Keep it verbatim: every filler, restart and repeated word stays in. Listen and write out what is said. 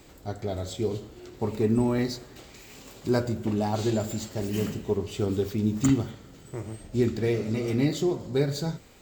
aclaración, porque no es la titular de la Fiscalía Anticorrupción definitiva. Uh-huh. Y entre en, en eso versa